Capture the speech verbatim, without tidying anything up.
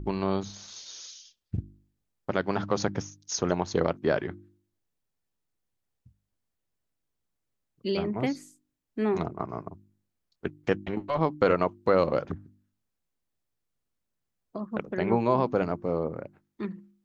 algunos, para algunas cosas que solemos llevar diario. Vamos. ¿Lentes? No. No, no, no, no. Que tengo ojo, pero no puedo ver. Ojo, Pero pero tengo no un ojo, puedo. pero no puedo ver. Mm.